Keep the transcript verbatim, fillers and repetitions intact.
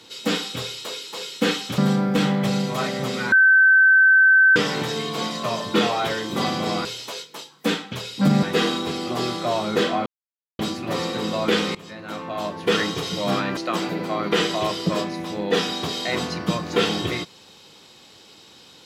Stumble home at half past four, empty bottle.